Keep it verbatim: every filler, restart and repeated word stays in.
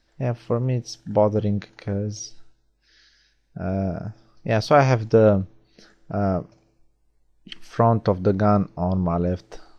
Yeah, for me it's bothering because uh, yeah, so I have the uh, front of the gun on my left